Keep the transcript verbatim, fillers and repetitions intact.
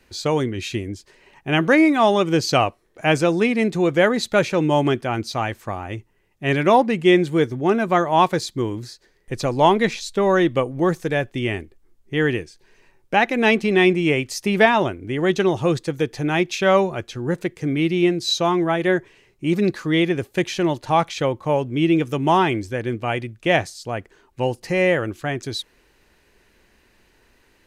sewing machines. And I'm bringing all of this up as a lead into a very special moment on Sci-Fri. And it all begins with one of our office moves. It's a longish story, but worth it at the end. Here it is. Back in nineteen ninety-eight, Steve Allen, the original host of The Tonight Show, a terrific comedian, songwriter, even created a fictional talk show called Meeting of the Minds that invited guests like Voltaire and Francis